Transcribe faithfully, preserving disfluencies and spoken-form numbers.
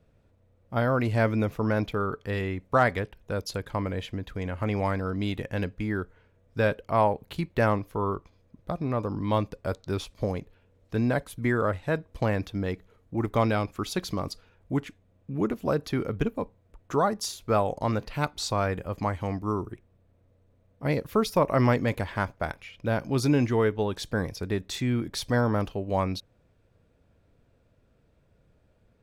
I already have in the fermenter a braggot, that's a combination between a honey wine or a mead and a beer, that I'll keep down for about another month at this point. The next beer I had planned to make would have gone down for six months, which would have led to a bit of a dried spell on the tap side of my home brewery. I at first thought I might make a half batch. That was an enjoyable experience. I did two experimental ones.